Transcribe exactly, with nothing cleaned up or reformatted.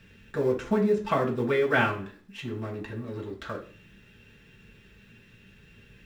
Go a twentieth part of the way around, she reminded him a little tartly.